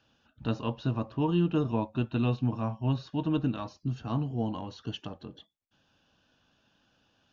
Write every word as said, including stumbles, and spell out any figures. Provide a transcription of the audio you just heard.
Das Observatorio del Roque de los Morajos wurde mit den ersten Fernrohren ausgestattet.